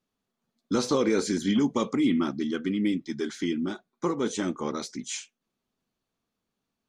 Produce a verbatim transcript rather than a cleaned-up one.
La storia si sviluppa prima degli avvenimenti del film "Provaci ancora Stitch".